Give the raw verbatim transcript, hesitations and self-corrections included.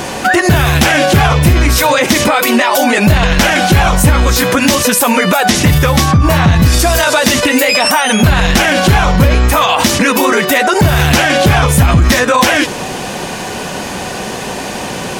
난 티비 쇼에 힙합이 나오면 난 사고 싶은 옷을 선물 받을 때도 난 전화 받을 때 내가 하는 말 웨이터를 부를 때도 난 싸울 때도